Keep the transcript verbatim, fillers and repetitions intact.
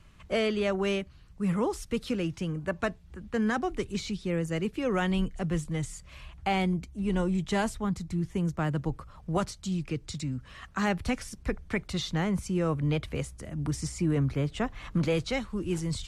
earlier where we're all speculating, the, but the nub of the issue here is that if you're running a business and, you know, you just want to do things by the book, what do you get to do? I have tax pr- practitioner and C E O of NetVest, Busisiwe Mdletshe, Mdletshe, who is in studio.